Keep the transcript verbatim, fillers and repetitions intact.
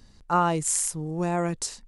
I swear it.